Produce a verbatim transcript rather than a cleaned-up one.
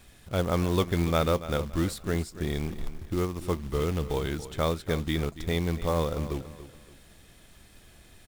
I'm, I'm looking that up now. Bruce Springsteen, whoever the fuck Burna Boy is, Childish Gambino, Tame Impala, and the